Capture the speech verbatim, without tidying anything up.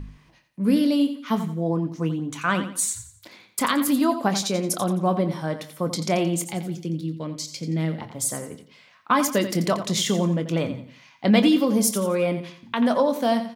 really have worn green tights? To answer your questions on Robinhood for today's Everything You Wanted to Know episode, I spoke to Doctor Sean McGlynn, a medieval historian and the author